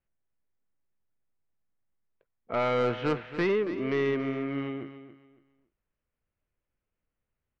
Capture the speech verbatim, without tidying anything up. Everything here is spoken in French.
Euh, je fais, mais...